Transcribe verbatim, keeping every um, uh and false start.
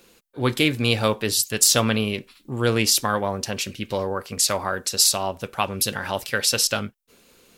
What gave me hope is that so many really smart, well-intentioned people are working so hard to solve the problems in our healthcare system.